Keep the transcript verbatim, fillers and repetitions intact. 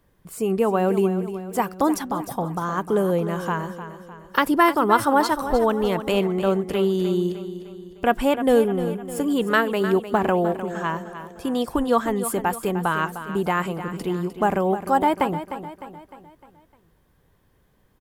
เสียงเดี่ยวไวโอลินจากต้นฉบับของบาร์กเลยนะคะอธิบายก่อนว่าคำว่าชักโคนเนี่ยเป็นดนตรีประเภทหนึ่งซึ่งฮิตมากในยุคบาโรกนะคะทีนี้คุณโยฮันเซบาสเตียนบาร์กบิดาแห่งดนตรียุคบาโรกก็ได้แต่ง